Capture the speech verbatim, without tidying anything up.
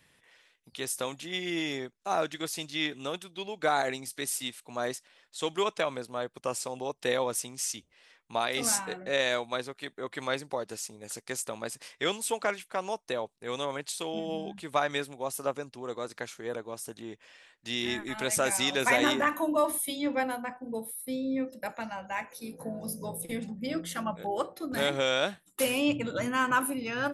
Em questão de, ah, eu digo assim, de não do do lugar em específico, mas sobre o hotel mesmo, a reputação do hotel assim em si. Mas Claro. é, é, mas é o que é o que mais importa assim nessa questão. Mas eu não sou um cara de ficar no hotel. Eu normalmente sou o Uhum. que vai mesmo, gosta da aventura, gosta de cachoeira, gosta de, de ir Ah, para essas legal. ilhas Vai aí. nadar com golfinho, vai nadar com golfinho, que dá para nadar aqui com os golfinhos do rio, que chama boto, né? Aham. Tem na Navilhã